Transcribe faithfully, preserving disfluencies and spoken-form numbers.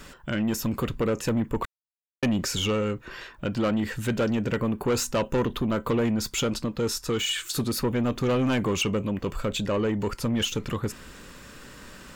nie są korporacjami pokrojowymi Enix, że dla nich wydanie Dragon Questa, portu na kolejny sprzęt, no to jest coś w cudzysłowie naturalnego, że będą to pchać dalej, bo chcą jeszcze trochę